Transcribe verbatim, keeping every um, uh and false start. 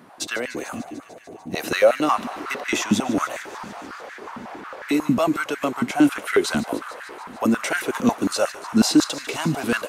steering wheel. If they are not, it issues a warning. In bumper-to-bumper traffic, for example, when the traffic opens up, the system can prevent